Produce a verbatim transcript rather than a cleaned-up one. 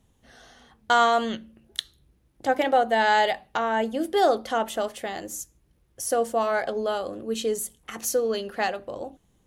Um, talking about that, uh, you've built Top Shelf Trends so far alone, which is absolutely incredible.